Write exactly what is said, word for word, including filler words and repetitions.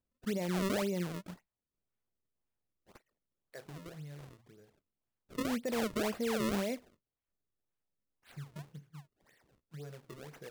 Pirámide de Avioneta. ¿Estás cumpleaños en Twitter? Sí, pero puede ser un mes. Bueno, puede ser.